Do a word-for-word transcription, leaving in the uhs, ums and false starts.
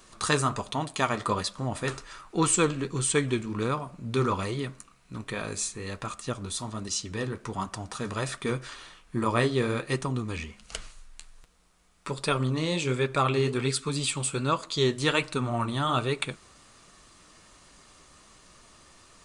très importante car elle correspond en fait au seuil, au seuil de douleur de l'oreille. Donc c'est à partir de cent vingt décibels pour un temps très bref que l'oreille est endommagée. Pour terminer, je vais parler de l'exposition sonore qui est directement en lien avec